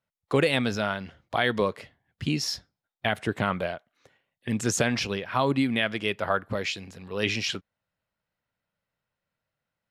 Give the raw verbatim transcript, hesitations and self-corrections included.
go to Amazon, buy your book, Peace After Combat. And it's essentially, how do you navigate the hard questions in relationships